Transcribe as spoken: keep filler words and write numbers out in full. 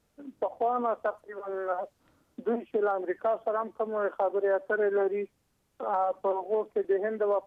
په خوانه تقریبا دوی چې امریکا سره هم کوم خبرې اترې لري په هغه کې د هند او